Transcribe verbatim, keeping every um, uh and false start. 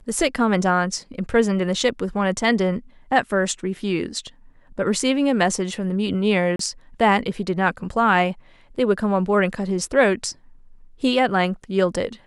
The sick commandant, imprisoned in the ship with one attendant, at first refused, but receiving a message from the mutineers that, if he did not comply, they would come on board and cut his throat, he at length yielded.